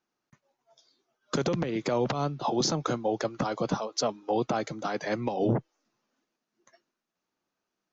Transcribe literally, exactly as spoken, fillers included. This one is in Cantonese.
佢都未夠班，好心佢無咁大個頭就唔好戴咁大頂帽